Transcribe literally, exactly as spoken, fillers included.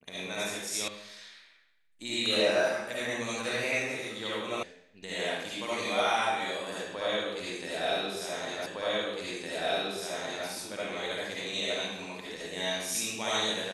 en una sección y uh, encontré gente que yo conozco de aquí por mi barrio, del pueblo, que literal, o sea, del pueblo, que literal, o sea, eran súper mayores que mí, eran como que tenían cinco años de